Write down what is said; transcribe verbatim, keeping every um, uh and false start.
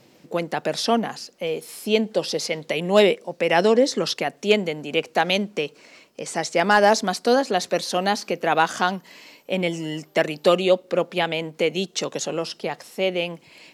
cincuenta personas, eh, ciento sesenta y nueve operadores los que atienden directamente esas llamadas, más todas las personas que trabajan en el territorio propiamente dicho, que son los que acceden